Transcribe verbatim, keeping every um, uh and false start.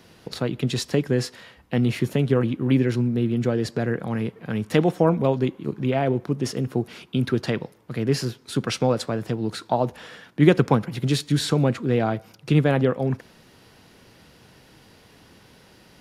So you can just take this, and if you think your readers will maybe enjoy this better on a, on a table form, well, the, the A I will put this info into a table. Okay, this is super small, that's why the table looks odd, but you get the point, right? You can just do so much with A I. You can even add your own